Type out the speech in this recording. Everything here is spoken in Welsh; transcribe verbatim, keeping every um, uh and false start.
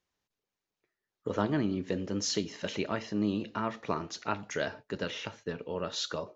Roedd angen i ni fynd yn syth, felly aethon ni a'r plant adref gyda'r llythyr o'r ysgol.